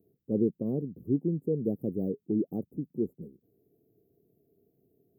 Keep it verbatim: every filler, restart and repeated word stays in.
তবে তার ভ্রুকুঞ্চন দেখা যায় ওই আর্থিক প্রশ্নেই।